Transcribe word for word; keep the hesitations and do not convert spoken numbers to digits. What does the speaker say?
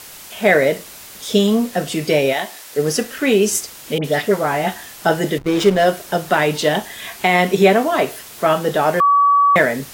Herod, king of Judea, there was a priest named Zechariah of the division of Abijah, and he had a wife from the daughter of Aaron.